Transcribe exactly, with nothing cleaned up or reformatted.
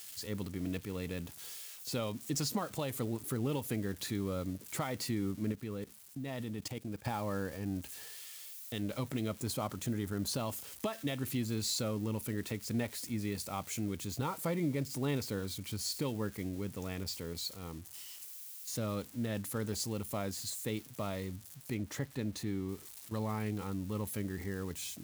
It's able to be manipulated. So it's a smart play for for Littlefinger to um, try to manipulate Ned into taking the power and and opening up this opportunity for himself. But Ned refuses, so Littlefinger takes the next easiest option, which is not fighting against the Lannisters, which is still working with the Lannisters. Um, so Ned further solidifies his fate by being tricked into relying on Littlefinger here, which